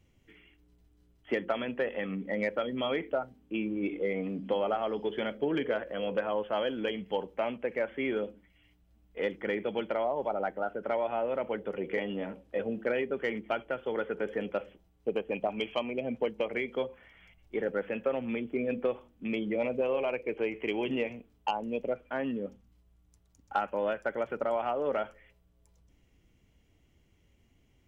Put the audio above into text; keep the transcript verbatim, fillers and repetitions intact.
Ciertamente en, en esta misma vista y en todas las alocuciones públicas hemos dejado saber lo importante que ha sido el crédito por trabajo para la clase trabajadora puertorriqueña. Es un crédito que impacta sobre setecientas mil familias en Puerto Rico y representa unos mil quinientos millones de dólares que se distribuyen año tras año a toda esta clase trabajadora.